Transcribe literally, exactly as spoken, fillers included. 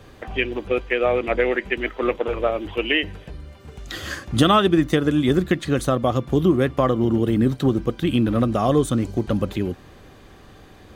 பட்டியல் கொடுப்பதற்கு ஏதாவது நடவடிக்கை மேற்கொள்ளப்படுகிறதான்னு சொல்லி. ஜனாதிபதி தேர்தலில் எதிர்க்கட்சிகள் சார்பாக பொது வேட்பாளர் ஒருவரை நிறுத்துவது பற்றி இன்று நடந்த ஆலோசனை கூட்டம் பற்றிய